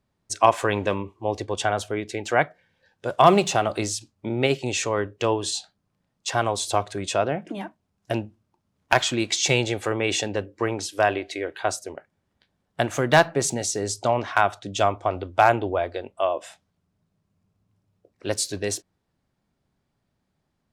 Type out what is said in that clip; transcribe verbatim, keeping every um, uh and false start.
It's offering them multiple channels for you to interact. But omnichannel is making sure those channels talk to each other yeah. and actually exchange information that brings value to your customer. And for that, businesses don't have to jump on the bandwagon of, let's do this.